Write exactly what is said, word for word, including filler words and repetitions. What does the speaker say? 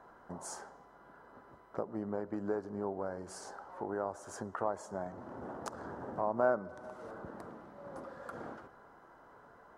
that we may be led in your ways. For we ask this in Christ's name. Amen.